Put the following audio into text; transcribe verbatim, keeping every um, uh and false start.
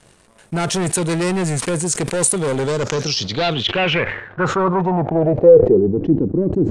Načelnica odeljenja za inspekcijske poslove Olivera Petrušić-Gavrić kaže da su određeni prioriteti, ali da čita proces